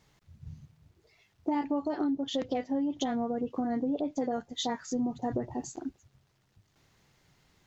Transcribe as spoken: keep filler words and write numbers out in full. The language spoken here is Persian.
در واقع آن با شرکت‌های جمع‌آوری کننده اطلاعات شخصی مرتبط هستند.